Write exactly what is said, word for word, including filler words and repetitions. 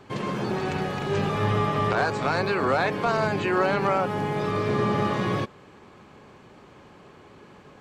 Pathfinder right behind you, Ramrod.